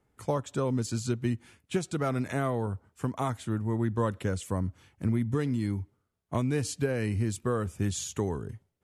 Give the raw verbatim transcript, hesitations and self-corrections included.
Clarksdale, Mississippi, just about an hour from Oxford, where we broadcast from, and we bring you, on this day, his birth, his story.